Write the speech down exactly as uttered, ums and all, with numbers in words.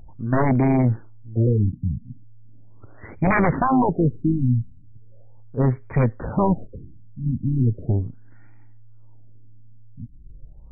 maybe doing something. You know, the fun with this thing is to toast in the corner.